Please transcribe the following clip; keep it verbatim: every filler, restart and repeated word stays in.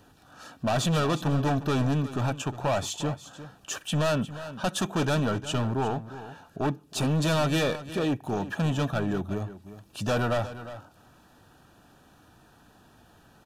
마시멜로가 동동 떠있는 그 핫초코 아시죠? 춥지만 핫초코에 대한 열정으로 옷 쟁쟁하게 껴입고 편의점 가려고요. 기다려라.